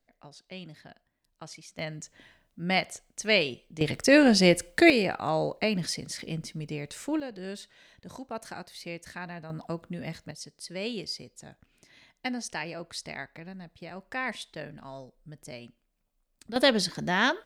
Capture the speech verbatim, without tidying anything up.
als enige assistent met twee directeuren zit, kun je je al enigszins geïntimideerd voelen. Dus de groep had geadviseerd, ga daar dan ook nu echt met z'n tweeën zitten. En dan sta je ook sterker, dan heb je elkaar steun al meteen. Dat hebben ze gedaan.